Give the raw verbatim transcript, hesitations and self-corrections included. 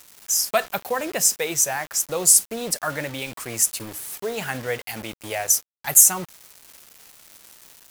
But according to SpaceX, those speeds are going to be increased to three hundred megabits per second at some